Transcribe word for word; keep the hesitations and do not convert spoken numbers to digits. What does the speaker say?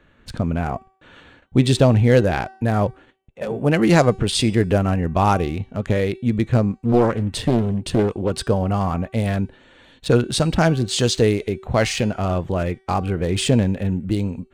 It's coming out. We just don't hear that. Now, whenever you have a procedure done on your body, okay, you become more in tune to what's going on. And so sometimes it's just a, a question of like observation and, and being